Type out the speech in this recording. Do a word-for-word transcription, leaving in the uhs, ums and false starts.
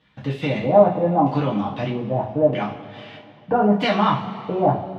etter ferie og etter en lang koronaperiode, så det er bra. Dagens tema er